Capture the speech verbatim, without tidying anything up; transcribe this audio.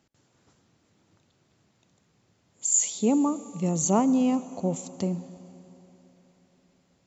схема вязания кофты